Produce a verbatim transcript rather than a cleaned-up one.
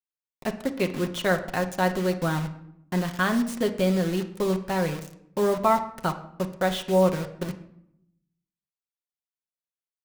A cricket would chirp outside the wigwam, and a hand slip in a leaf full of berries, or a bark cup of fresh water for the